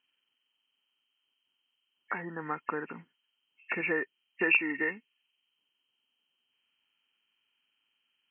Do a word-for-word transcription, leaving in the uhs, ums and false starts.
Ay, no me acuerdo. ¿Qué se, se sigue?